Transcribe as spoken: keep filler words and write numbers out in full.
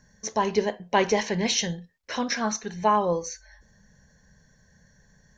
By, de by definition, contrast with vowels.